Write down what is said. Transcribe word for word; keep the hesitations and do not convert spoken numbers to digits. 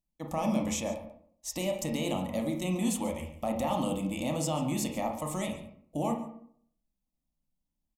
your Prime membership. Stay up to date on everything newsworthy by downloading the Amazon Music app for free. Or